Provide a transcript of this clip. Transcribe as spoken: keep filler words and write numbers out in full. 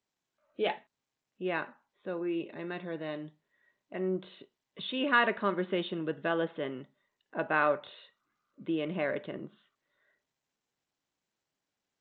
Yeah. Yeah. So we I met her then, and she had a conversation with Velicin about the inheritance.